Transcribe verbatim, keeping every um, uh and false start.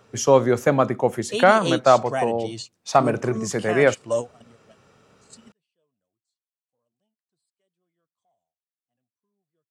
επεισόδιο θεματικό φυσικά, μετά από το Summer Trip της εταιρείας.